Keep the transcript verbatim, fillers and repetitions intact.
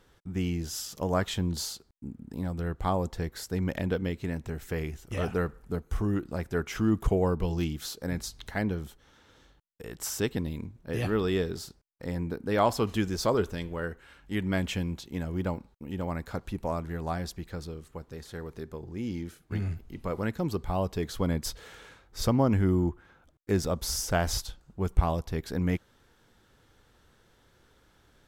these elections, you know, their politics, they end up making it their faith yeah. or their their pru- like their true core beliefs, and it's kind of it's sickening. It yeah. really is. And they also do this other thing where you'd mentioned, you know, we don't you don't want to cut people out of your lives because of what they say or what they believe. Mm. But when it comes to politics, when it's someone who is obsessed with politics and make